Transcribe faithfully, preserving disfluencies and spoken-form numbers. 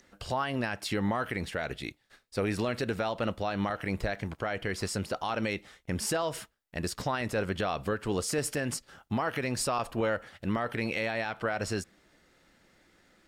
applying that to your marketing strategy. So he's learned to develop and apply marketing tech and proprietary systems to automate himself and his clients out of a job. Virtual assistants, marketing software, and marketing A I apparatuses.